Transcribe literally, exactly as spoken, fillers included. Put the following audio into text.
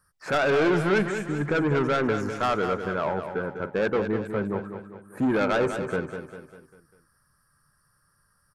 Schade, das ist wirklich, kann ich nur sagen, das ist schade, dass er da aufgehört hat. Der hätte auf jeden Fall noch viel erreichen können.